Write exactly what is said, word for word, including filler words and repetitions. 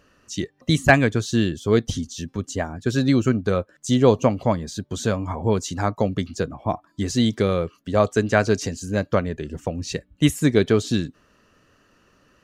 解。第三个就是所谓体质不佳，就是例如说你的肌肉状况也是不是很好，或者其他共病症的话，也是一个比较增加这前十字韧带断裂的一个风险。第四个就是